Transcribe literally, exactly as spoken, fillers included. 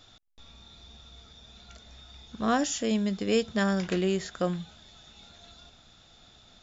маша и медведь на английском